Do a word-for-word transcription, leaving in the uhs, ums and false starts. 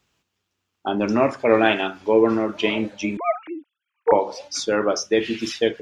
Under North Carolina Governor James G. Fox served as Deputy Secretary.